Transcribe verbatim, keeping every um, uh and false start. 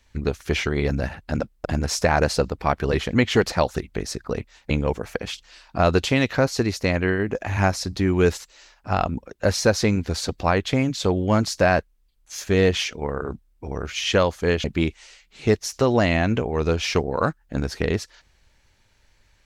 the fishery and the and the and the status of the population. Make sure it's healthy, basically, being overfished. Uh, the chain of custody standard has to do with um, assessing the supply chain. So once that fish or or shellfish maybe hits the land or the shore, in this case,